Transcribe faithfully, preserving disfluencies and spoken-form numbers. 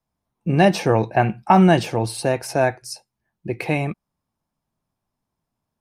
Natural and unnatural sex acts became